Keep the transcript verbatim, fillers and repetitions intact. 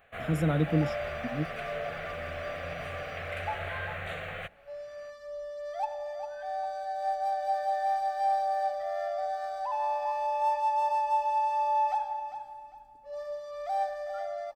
خزن عليه كل شويه.